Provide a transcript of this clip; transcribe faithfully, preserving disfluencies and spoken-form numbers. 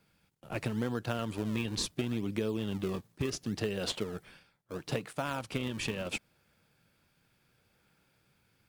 I can remember times when me and Spinny would go in and do a piston test or, or take five camshafts.